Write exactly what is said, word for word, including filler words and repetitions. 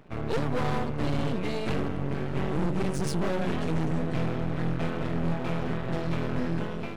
It won't be me who gets us working.